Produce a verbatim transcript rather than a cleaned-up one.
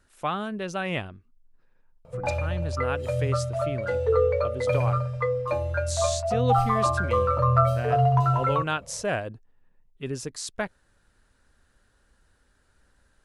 fond as I am, for time has not effaced the feeling of his daughter. It still appears to me that, although not said, it is expected